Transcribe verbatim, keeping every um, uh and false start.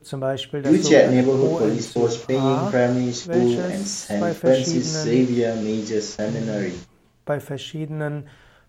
Zum Beispiel das Utrecht Neighborhood Police Force Paying Primary School and Saint Francis Xavier Major Seminary. Bei verschiedenen